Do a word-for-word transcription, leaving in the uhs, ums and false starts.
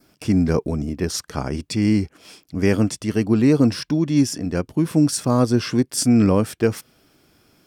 Kinderuni des K I T. Während die regulären Studis in der Prüfungsphase schwitzen, läuft der